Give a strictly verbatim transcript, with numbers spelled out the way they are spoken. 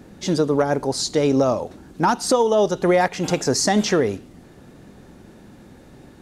of the radicals stay low. Not so low that the reaction takes a century